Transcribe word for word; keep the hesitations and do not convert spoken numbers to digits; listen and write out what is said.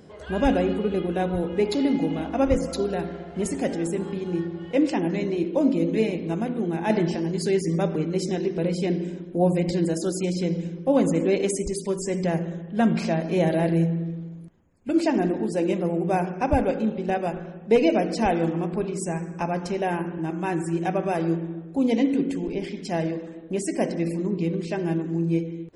Ngabamba inkululeko labo becula ingoma ababezicula ngesikhathi besempini emhlanganweni ongenwe ngamalunga alenhlanganiso yeZimbabwe National Liberation War Veterans Association owenzelwe eCity Sports Center lamhla eHarare. Lumhlangano uza ngemva kokuba abalwa impi laba beke batshaywa ngamapolisa abathela ngamanzi ababayo kunye lentuthu ehichayo ngesikhathi befuna ukungena umhlangano munye